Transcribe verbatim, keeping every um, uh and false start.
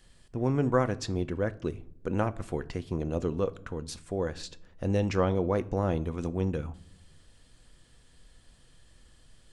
The woman brought it to me directly, but not before taking another look towards the forest, and then drawing a white blind over the window.